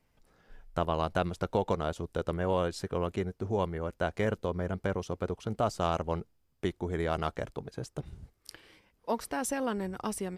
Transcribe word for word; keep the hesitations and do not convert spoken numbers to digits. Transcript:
tavallaan tämmöistä kokonaisuutta, jota me ollaan kiinnitetty huomioon, että tämä kertoo meidän perusopetuksen tasa-arvon pikkuhiljaa nakertumisesta. Onko tämä sellainen asia,